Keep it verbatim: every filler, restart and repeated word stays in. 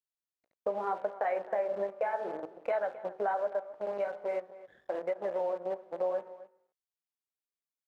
तो वहाँ पर साइड साइड में क्या क्या रखूं, फ्लावर रखूं या फिर जैसे रोज रोज